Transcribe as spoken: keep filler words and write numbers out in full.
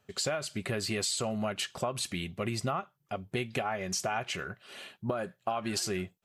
success because he has so much club speed, but he's not a big guy in stature. But obviously,